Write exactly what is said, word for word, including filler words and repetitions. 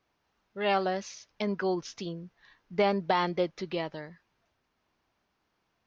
Reles and Goldstein then banded together.